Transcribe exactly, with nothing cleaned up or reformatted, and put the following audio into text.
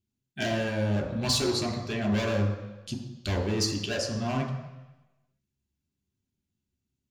É, uma solução que eu tenho agora, que talvez fique essa ou não, é